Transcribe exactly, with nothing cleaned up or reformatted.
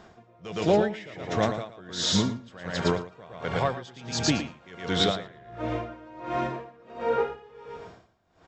The Flory truck offers smooth transfer and harvesting speed if desired.